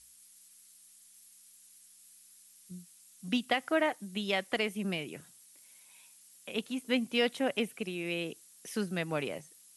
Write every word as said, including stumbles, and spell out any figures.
Bitácora, día tres y medio. equis veintiocho escribe sus memorias.